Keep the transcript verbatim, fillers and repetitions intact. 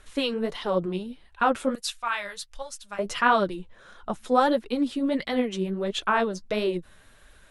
thing that held me, out from its fires pulsed vitality, a flood of inhuman energy in which I was bathed.